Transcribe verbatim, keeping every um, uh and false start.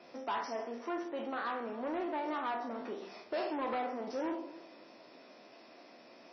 પાછળથી ફૂલ સ્પીડમાં આવીને મુનીરભાઈના હાથમાંથી એક મોબાઈલ ફોન જેની